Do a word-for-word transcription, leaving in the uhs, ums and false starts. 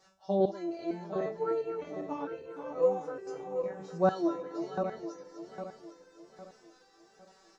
holding in my brain and body for over ten years, well over ten years.